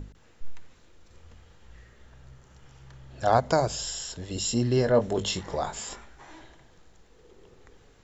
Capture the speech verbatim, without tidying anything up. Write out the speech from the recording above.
атас веселей рабочий класс